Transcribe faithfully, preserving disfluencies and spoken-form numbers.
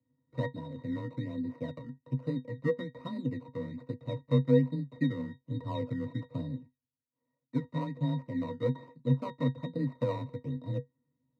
Technology in nineteen ninety-seven to create a different kind of experience for test preparation, tutoring, and college admissions planning. This podcast and our books reflect our company's philosophy and